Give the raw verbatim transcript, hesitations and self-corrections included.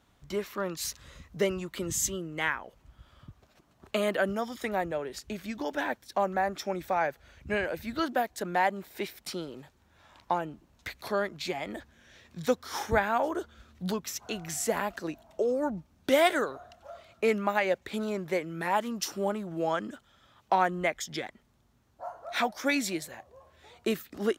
difference than you can see now. And another thing I noticed, if you go back on Madden twenty-five, no, no, no, if you go back to Madden fifteen on current gen, the crowd looks exactly or better, in my opinion, than Madden twenty-one on next gen. How crazy is that? If